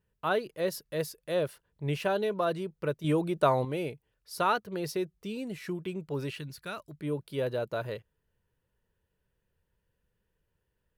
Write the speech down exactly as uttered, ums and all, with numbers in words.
ISSF निशानेबाजी प्रतियोगिताओं में सात में से तीन शूटिंग पोज़ीशंस का उपयोग किया जाता है।